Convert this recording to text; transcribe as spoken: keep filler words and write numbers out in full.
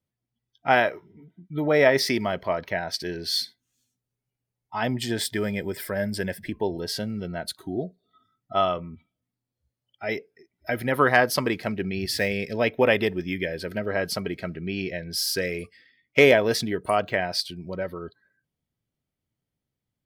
I, the way I see my podcast is I'm just doing it with friends, and if people listen, then that's cool. Um, I, I've never had somebody come to me saying, like what I did with you guys, I've never had somebody come to me and say, hey, I listened to your podcast and whatever.